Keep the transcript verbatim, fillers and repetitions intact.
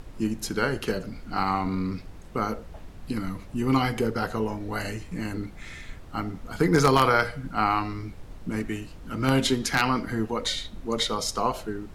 you today, Kevin. Um, but, you know, you and I go back a long way, and um, I think there's a lot of um, maybe emerging talent who watch watch our stuff, who